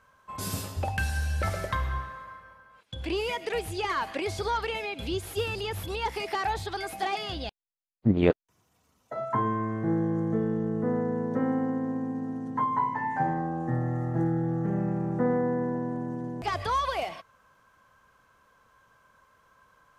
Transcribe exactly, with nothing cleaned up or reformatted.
Привет, друзья! Пришло время веселья, смеха и хорошего настроения. Нет. Готовы?